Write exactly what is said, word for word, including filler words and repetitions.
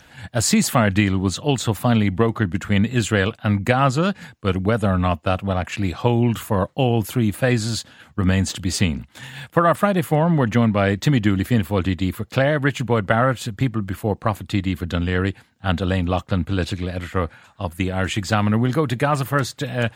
A ceasefire deal was also finally brokered between Israel and Gaza, but whether or not that will actually hold for all three phases remains to be seen. For our Friday Forum, we're joined by Timmy Dooley, Fianna Fáil T D for Clare, Richard Boyd Barrett, People Before Profit T D for Dún Laoghaire, and Elaine Loughlin, political editor of the Irish Examiner. We'll go to Gaza first. Uh,